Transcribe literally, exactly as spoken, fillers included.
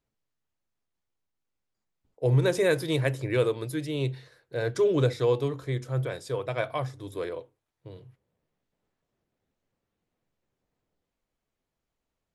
我们呢现在最近还挺热的，我们最近呃中午的时候都是可以穿短袖，大概二十度左右。嗯，